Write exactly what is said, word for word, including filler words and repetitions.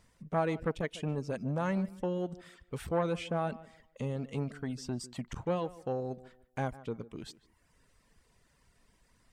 Body protection is at nine-fold before the shot and increases to twelve-fold after the boost.